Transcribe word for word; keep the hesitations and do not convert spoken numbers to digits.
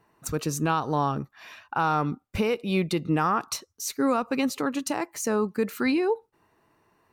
which is not long. Um, Pitt, you did not screw up against Georgia Tech, so good for you.